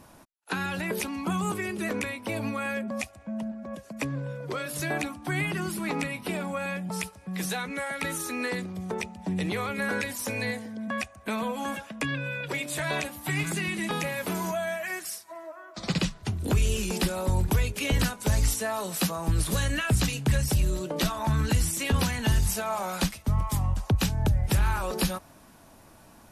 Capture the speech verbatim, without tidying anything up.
Our lips are moving, they make it worse. Words turn to riddles, we make it worse. Cause I'm not listening, and you're not listening. No, we try to fix it, it never works. We go breaking up like cell phones when I speak, cause you don't listen when I talk. Doubt